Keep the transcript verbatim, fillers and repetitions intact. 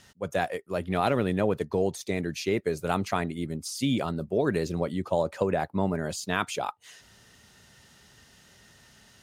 what that, like, you know, I don't really know what the gold standard shape is that I'm trying to even see on the board is and what you call a Kodak moment or a snapshot.